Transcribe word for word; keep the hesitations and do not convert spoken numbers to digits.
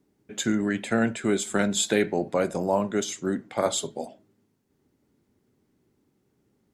To return to his friend's stable by the longest route possible.